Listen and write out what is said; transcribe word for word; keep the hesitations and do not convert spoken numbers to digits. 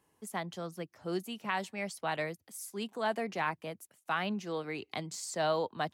essentials like cozy cashmere sweaters, sleek leather jackets, fine jewelry, and so much